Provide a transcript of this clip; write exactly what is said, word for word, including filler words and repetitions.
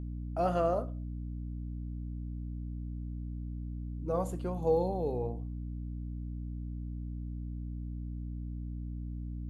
Aham. Nossa, que horror.